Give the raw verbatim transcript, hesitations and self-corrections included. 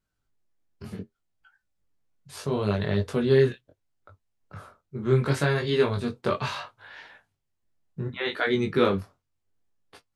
そうだね。とりあえず、文化祭の日でもちょっと、あ匂い嗅ぎに行くわ。